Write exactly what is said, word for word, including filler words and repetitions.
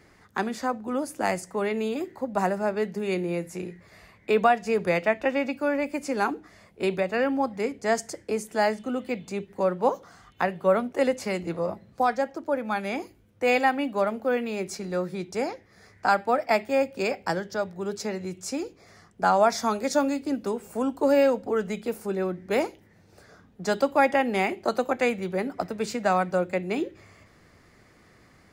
আমি সবগুলো স্লাইস করে নিয়ে খুব ভালোভাবে ধুয়ে নিয়েছি। এবার যে ব্যাটারটা রেডি করে রেখেছিলাম এই ব্যাটারের মধ্যে জাস্ট এই স্লাইসগুলোকে ডিপ করব আর গরম তেলে ছেড়ে দিব। পর্যাপ্ত পরিমাণে তেল আমি গরম করে নিয়েছি লো হিটে। তারপর একে একে আলুর চপগুলো ছেড়ে দিচ্ছি। দেওয়ার সঙ্গে সঙ্গে কিন্তু ফুলকো হয়ে উপরের দিকে ফুলে উঠবে। যত কয়টা নেয় তত কটাই দিবেন, অত বেশি দেওয়ার দরকার নেই।